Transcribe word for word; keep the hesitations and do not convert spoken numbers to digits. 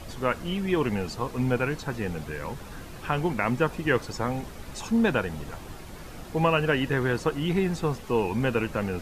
선수가 이 위에 오르면서 은메달을 차지했는데요. 한국 남자 피겨 역사상 첫 메달입니다. 뿐만 아니라 이 대회에서 이혜인 선수도 은메달을 따면서